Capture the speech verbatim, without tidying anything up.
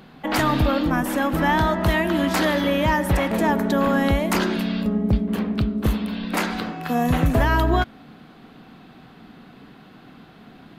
I don't put myself out there, usually I stay tucked away. Cause I